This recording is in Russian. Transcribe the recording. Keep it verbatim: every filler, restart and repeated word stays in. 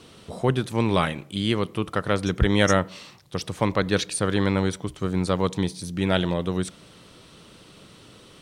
уходит в онлайн. И вот тут как раз для примера то, что Фонд поддержки современного искусства «Винзавод» вместе с Биеннале молодого искусства